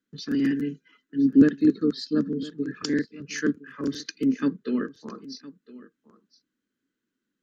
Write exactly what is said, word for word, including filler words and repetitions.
Cyanide and blood glucose levels were higher in shrimp housed in outdoor ponds.